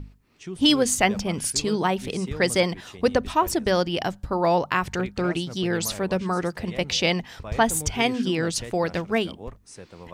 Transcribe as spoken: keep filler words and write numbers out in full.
He was sentenced to life in prison with the possibility of parole after thirty years for the murder conviction, plus ten years for the rape.